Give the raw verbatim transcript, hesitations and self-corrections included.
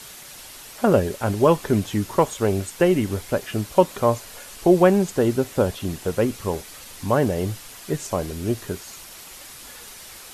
Hello and welcome to Crossring's Daily Reflection podcast for Wednesday the thirteenth of April. My name is Simon Lucas.